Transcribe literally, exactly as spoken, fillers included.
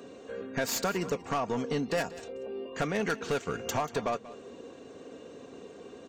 has studied the problem in depth. Commander Clifford talked about